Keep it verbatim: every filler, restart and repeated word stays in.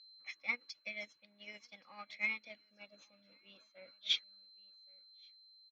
extent, it has been used in alternative medicine research.